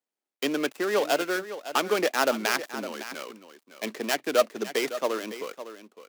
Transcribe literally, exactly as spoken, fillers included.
In the material editor, I'm going to add a max noise node and connect it up to the base color input.